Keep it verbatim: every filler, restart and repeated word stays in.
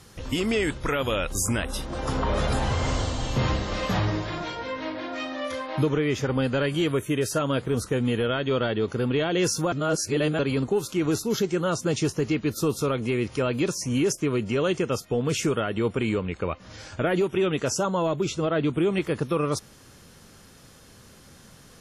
имеют право знать. Добрый вечер, мои дорогие. В эфире самое крымское в мире радио, радио Крым Реалии. С вами нас Эльмир Янковский. Вы слушаете нас на частоте пятьсот сорок девять килогерц, если вы делаете это с помощью радиоприемника. Радиоприемника, самого обычного радиоприемника, который расположен